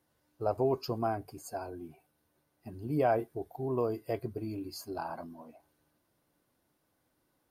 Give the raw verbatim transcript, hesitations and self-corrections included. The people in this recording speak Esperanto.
La voĉo mankis al li, en liaj okuloj ekbrilis larmoj.